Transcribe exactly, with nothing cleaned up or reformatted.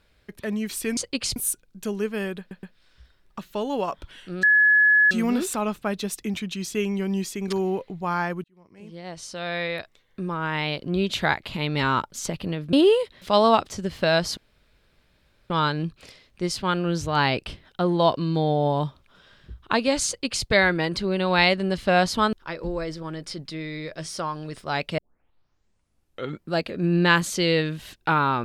And you've since ex- delivered a follow-up. Mm. Do you mm-hmm. want to start off by just introducing your new single, Why Would You Want Me? Yeah, so my new track came out second of May. Follow-up to the first one. This one was like a lot more, I guess, experimental in a way than the first one. I always wanted to do a song with like a like massive... Um,